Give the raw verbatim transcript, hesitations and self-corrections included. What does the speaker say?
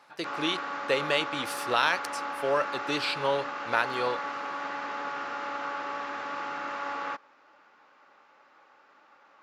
Technically, they may be flagged for additional manual